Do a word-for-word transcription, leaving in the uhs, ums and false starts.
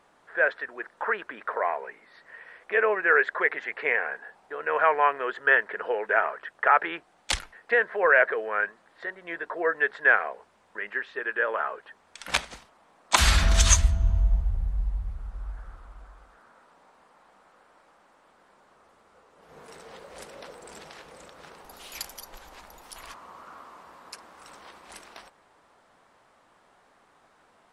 infested with creepy crawlies. Get over there as quick as you can. Don't know how long those men can hold out. Copy? ten four Echo one. Sending you the coordinates now. Ranger Citadel out.